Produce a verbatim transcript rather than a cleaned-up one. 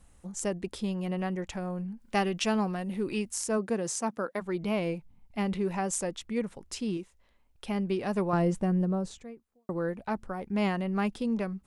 said the king in an undertone, that a gentleman who eats so good a supper every day, and who has such beautiful teeth, can be otherwise than the most straightforward, upright man in my kingdom.